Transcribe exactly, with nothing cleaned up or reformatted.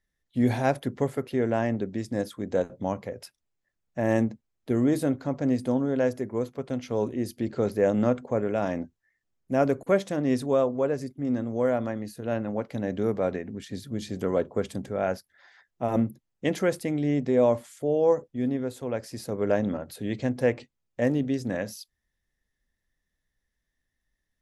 you have to perfectly align the business with that market. And the reason companies don't realize their growth potential is because they are not quite aligned. Now, the question is, well, what does it mean and where am I misaligned and what can I do about it, which is, which is the right question to ask. Um, interestingly, there are four universal axes of alignment. So you can take any business